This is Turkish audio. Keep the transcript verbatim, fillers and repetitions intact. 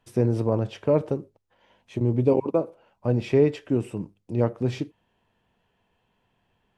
listenizi bana çıkartın. Şimdi bir de orada hani şeye çıkıyorsun yaklaşık